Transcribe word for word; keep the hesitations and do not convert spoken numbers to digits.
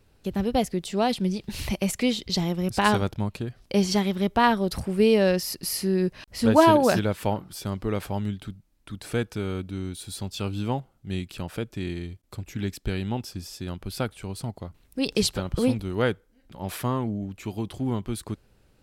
C'est un peu parce que tu vois, je me dis, est-ce que j'arriverai pas. Est-ce que ça va te manquer ? Est-ce que j'arriverai pas à retrouver euh, ce, ce bah, waouh. C'est, c'est, la for- c'est un peu la formule toute, toute faite euh, de se sentir vivant, mais qui en fait, est, quand tu l'expérimentes, c'est, c'est un peu ça que tu ressens, quoi. Oui, et je t'as l'impression oui. de, ouais, enfin, où tu retrouves un peu ce côté.